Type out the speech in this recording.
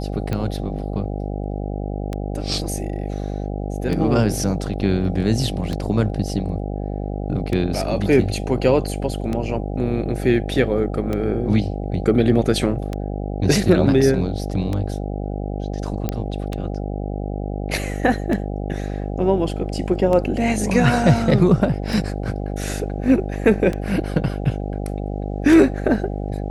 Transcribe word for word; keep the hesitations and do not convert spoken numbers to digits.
C'est pas carotte, je sais pas pourquoi. Putain, putain c'est... C'est tellement... Ouais, c'est un truc... Euh... Mais vas-y, je mangeais trop mal petit, moi. Donc, euh, bah, après, petit pois carotte, je pense qu'on mange un... on, on fait pire euh, comme, euh... oui, oui. comme alimentation. Mais c'était le max, mais... moi, c'était mon max. J'étais trop content, petit pois carotte. Maman mange quoi, petit pois carotte, let's go. Ouais.